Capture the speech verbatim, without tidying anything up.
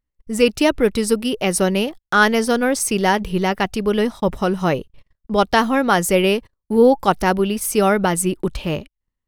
যেতিয়া প্ৰতিযোগী এজনে আন এজনৰ চিলা ঢিলা কাটিবলৈ সফল হয়, বতাহৰ মাজেৰে ৱো কটা বুলি চিঞৰ বাজি উঠে।